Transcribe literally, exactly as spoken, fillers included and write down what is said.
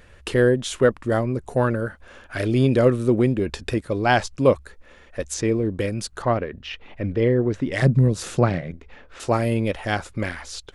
Carriage swept round the corner. I leaned out of the window to take a last look at Sailor Ben's cottage, and there was the Admiral's flag flying at half-mast.